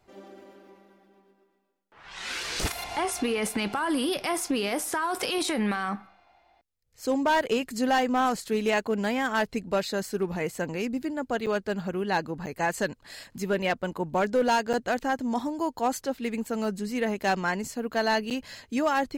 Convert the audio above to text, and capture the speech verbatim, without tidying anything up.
SBS Nepali SBS south एशियनमा सोमबार एक जुलाईमा अस्ट्रेलियाको नयाँ आर्थिक वर्ष शुरू भएसँगै विभिन्न परिवर्तनहरू लागू भएका छन्। जीवनयापनको बढ्दो लागत अर्थात महँगो कस्ट अफ लिभिङसँग जुझिरहेका मानिसहरूका लागि यो आर्थिक